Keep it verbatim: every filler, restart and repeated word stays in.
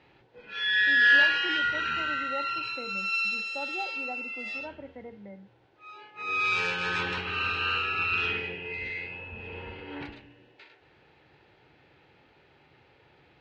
Inclou fulletons sobre diversos temes, d'història i d'agricultura preferentment.